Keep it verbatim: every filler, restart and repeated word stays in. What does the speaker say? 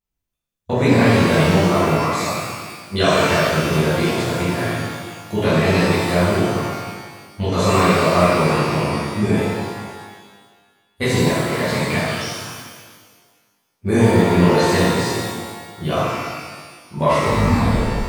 Opinkäyttöjen mukaan maksaa, ja olet käyttänyt niitä viikosta pitäen, kuten ennen pitkään huomannut, mutta sana, jota tarkoitan, on myöhemmin. Esimerkkiä sen käytöstä. Myöhemmin minulle selvisi, ja vastuullinen